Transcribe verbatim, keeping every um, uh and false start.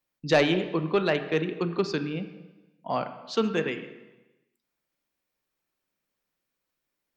जाइए, उनको लाइक करिए, उनको सुनिए और सुनते रहिए।